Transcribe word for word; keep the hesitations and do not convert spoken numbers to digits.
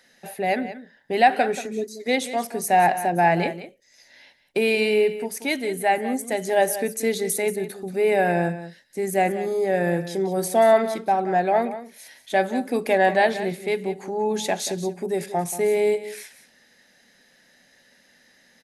flemme. Mais là, comme je suis motivée, je pense que ça, ça va aller. Et pour ce qui est des amis, c'est-à-dire, est-ce que, tu sais, j'essaye de trouver euh, des amis euh, qui me ressemblent, qui parlent ma langue. J'avoue qu'au Canada, je l'ai fait beaucoup, je cherchais beaucoup des Français.